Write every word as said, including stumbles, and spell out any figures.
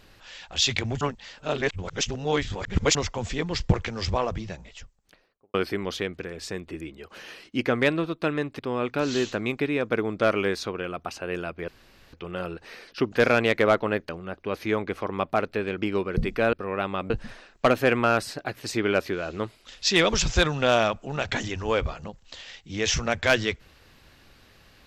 Así que mucho pues nos confiemos porque nos va la vida en ello. Como decimos siempre, sentidiño. Y cambiando totalmente de alcalde, también quería preguntarle sobre la pasarela peatonal subterránea que va a conectar una actuación que forma parte del Vigo Vertical, programa para hacer más accesible la ciudad, ¿no? Sí, vamos a hacer una, una calle nueva, ¿no? Y es una calle